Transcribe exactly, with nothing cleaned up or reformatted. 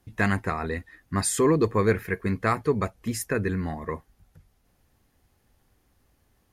città natale, ma solo dopo aver frequentato Battista del Moro.